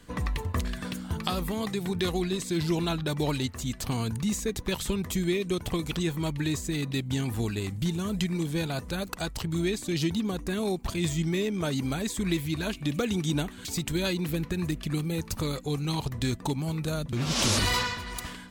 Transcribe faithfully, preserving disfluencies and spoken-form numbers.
Avant de vous dérouler ce journal, d'abord les titres. dix-sept personnes tuées, d'autres grièvement blessées et des biens volés. Bilan d'une nouvelle attaque attribuée ce jeudi matin au présumé Maïmaï sur les villages de Balingina, situé à une vingtaine de kilomètres au nord de Komanda de Luturi.